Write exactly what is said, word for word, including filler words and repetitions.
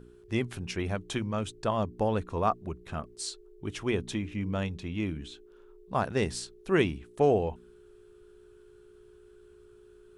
The infantry have two most diabolical upward cuts, which we are too humane to use. Like this, three, four.